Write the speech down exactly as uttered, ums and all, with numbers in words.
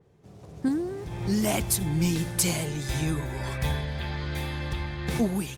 Hmm? Let me tell you. We